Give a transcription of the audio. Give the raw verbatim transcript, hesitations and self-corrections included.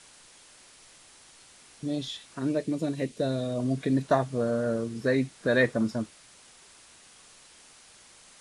ماشي، عندك مثلا حتة ممكن نفتح في زي ثلاثة مثلا.